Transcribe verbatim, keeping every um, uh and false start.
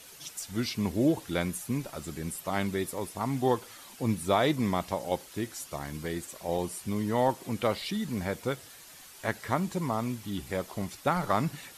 zwischen hochglänzend, also den Steinways aus Hamburg, und Seidenmatter-Optik, Steinways aus New York, unterschieden hätte, erkannte man die Herkunft daran,